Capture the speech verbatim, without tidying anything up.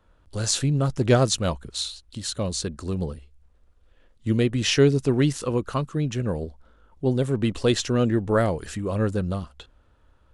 "Blaspheme not the gods, Malchus," Giscon said gloomily. "You may be sure that the wreath of a conquering general will never be placed around your brow if you honor them not."